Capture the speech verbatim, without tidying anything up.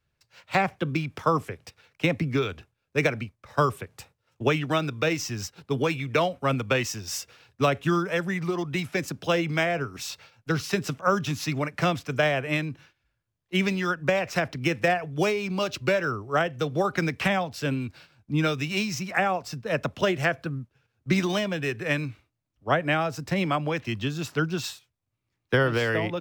have to be perfect. Can't be good. They got to be perfect. The way you run the bases, the way you don't run the bases. Like your every little defensive play matters. There's sense of urgency when it comes to that. And even your at-bats have to get that way much better, right? The work in the counts and, you know, the easy outs at the plate have to be limited. And right now as a team, I'm with you. Just, they're just – They're a very